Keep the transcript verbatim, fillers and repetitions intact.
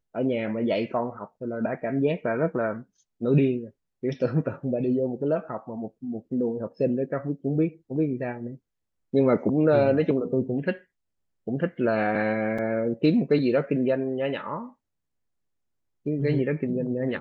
ở nhà mà dạy con học thì là đã cảm giác là rất là nổi điên rồi. Kiểu tưởng tượng mà đi vô một cái lớp học mà một một luồng học sinh đó các cũng biết không biết làm sao nữa. Nhưng mà cũng Ừ. ờ, nói chung là tôi cũng thích, cũng thích là kiếm một cái gì đó kinh doanh nhỏ nhỏ, kiếm cái Ừ. gì đó kinh doanh nhỏ nhỏ